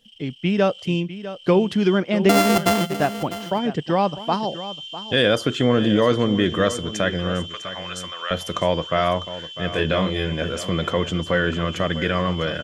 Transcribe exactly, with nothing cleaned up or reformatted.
a beat up team go to the rim, and they at that point try to draw the foul. Yeah, that's what you want to do. You always want to be aggressive attacking the rim, put the onus on the refs to call the foul. And if they don't, then that's when the coach and the players, you know, try to get on them. But